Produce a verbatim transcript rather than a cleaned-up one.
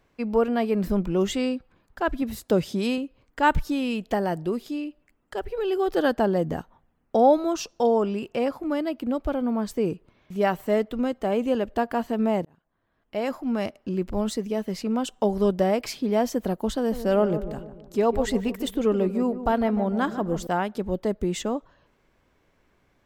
μπορεί να γεννηθούν πλούσιοι, κάποιοι φτωχοί, κάποιοι ταλαντούχοι, κάποιοι με λιγότερα ταλέντα. Όμως όλοι έχουμε ένα κοινό παρανομαστή. Διαθέτουμε τα ίδια λεπτά κάθε μέρα. Έχουμε λοιπόν στη διάθεσή μας ογδόντα έξι χιλιάδες τετρακόσια δευτερόλεπτα. Και όπως οι δείκτες του ρολογιού πάνε μονάχα μπροστά και ποτέ πίσω,